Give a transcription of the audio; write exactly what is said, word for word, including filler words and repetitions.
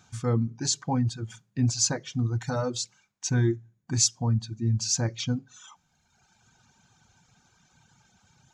from this point of intersection of the curves to this point of the intersection.